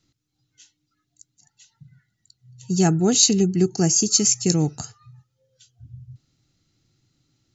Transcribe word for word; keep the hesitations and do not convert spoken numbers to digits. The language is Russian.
я больше люблю классический рок